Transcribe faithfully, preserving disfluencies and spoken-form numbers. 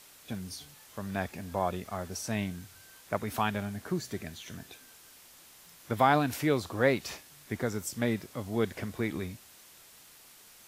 from neck and body are the same that we find in an acoustic instrument. The violin feels great because it's made of wood completely.